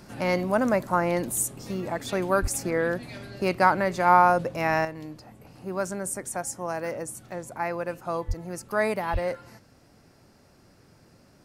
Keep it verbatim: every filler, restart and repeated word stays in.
And one of my clients, he actually works here. He had gotten a job and he wasn't as successful at it as, as I would have hoped, and he was great at it.